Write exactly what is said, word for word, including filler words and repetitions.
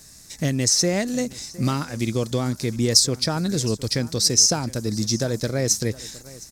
N S L, ma vi ricordo anche B S O Channel sull'ottocentosessanta del digitale terrestre